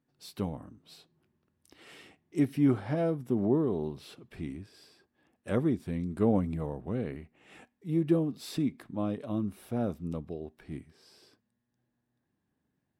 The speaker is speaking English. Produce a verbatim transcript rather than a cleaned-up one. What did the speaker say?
storms. If you have the world's peace, everything going your way, you don't seek my unfathomable peace.